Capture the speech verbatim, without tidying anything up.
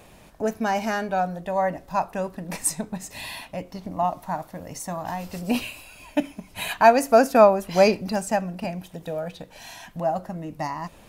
with my hand on the door, and it popped open because it was it didn't lock properly. So I didn't. I was supposed to always wait until someone came to the door to welcome me back.